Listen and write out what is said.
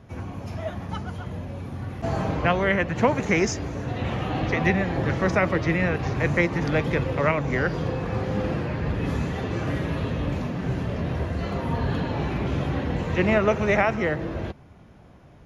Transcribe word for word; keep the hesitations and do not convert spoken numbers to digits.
Now we're at the trophy case. The first time for Janina and Faith is like around here. Janina, look what they have here.